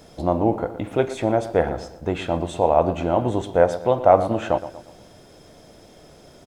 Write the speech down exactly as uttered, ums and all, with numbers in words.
na nuca e flexione as pernas, deixando o solado de ambos os pés plantados no chão.